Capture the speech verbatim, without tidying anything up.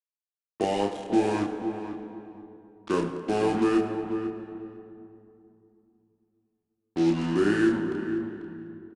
Password confirm it. Full name